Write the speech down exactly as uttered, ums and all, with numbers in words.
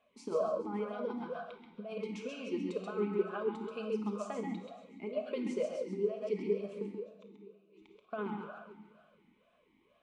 So I, on the other hand, made treason to marry without the king's consent any princess related in the crown.